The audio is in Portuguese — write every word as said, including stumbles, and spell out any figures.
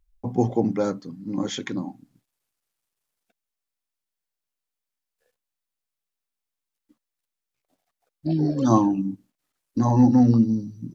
por completo. Não acho que não. Não, não, não, não,